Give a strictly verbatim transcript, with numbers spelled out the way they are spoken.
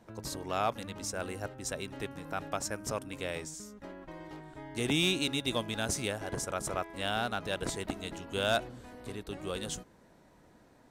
takut sulam. Ini bisa lihat, bisa intip nih tanpa sensor nih guys. Jadi ini dikombinasi ya, ada serat-seratnya, nanti ada shadingnya juga. Jadi tujuannya